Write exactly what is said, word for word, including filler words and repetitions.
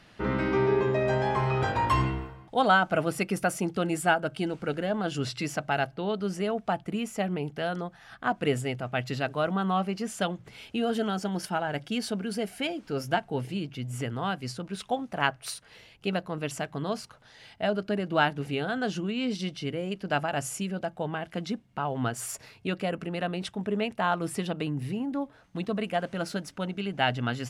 Olá, para você que está sintonizado aqui no programa Justiça para Todos, eu, Patrícia Armentano, apresento a partir de agora uma nova edição. E hoje nós vamos falar aqui sobre os efeitos da covid dezenove sobre os contratos. Quem vai conversar conosco é o doutor Eduardo Viana, juiz de direito da Vara Civil da Comarca de Palmas. E eu quero primeiramente cumprimentá-lo. Seja bem-vindo. Muito obrigada pela sua disponibilidade, magistrado.